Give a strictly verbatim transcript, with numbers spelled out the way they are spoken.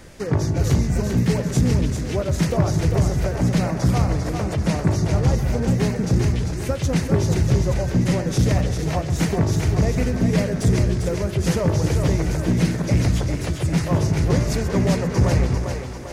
Now she's only fourteen, what a start, the best effects around college and these parts. Now life in this world can be such a fish to figure off the corner shattered and hard to stitch. Negative the attitude that runs the show when the stage is the H A T T O, which is the one to blame.